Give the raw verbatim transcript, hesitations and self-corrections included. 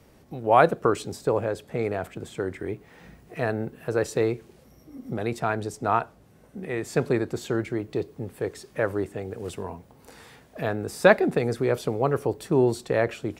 why the person still has pain after the surgery. And as I say, many times it's not, it's simply that the surgery didn't fix everything that was wrong. And the second thing is we have some wonderful tools to actually